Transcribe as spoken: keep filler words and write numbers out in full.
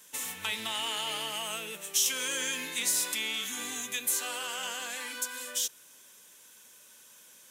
Einmal schön ist die Jugendzeit.